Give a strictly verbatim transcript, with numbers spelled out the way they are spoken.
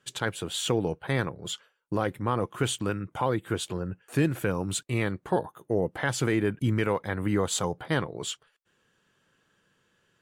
types of solar panels, like monocrystalline, polycrystalline, thin films, and P E R C, or passivated emitter and rear cell panels.